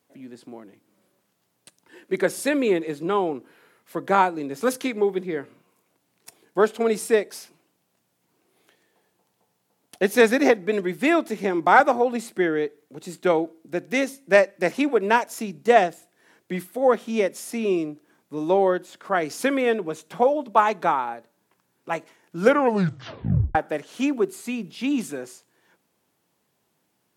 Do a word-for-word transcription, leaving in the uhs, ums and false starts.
for you this morning. Because Simeon is known for godliness. Let's keep moving here. Verse twenty-six. It says, it had been revealed to him by the Holy Spirit, which is dope, that this that, that he would not see death before he had seen the Lord's Christ. Simeon was told by God, like literally, that he would see Jesus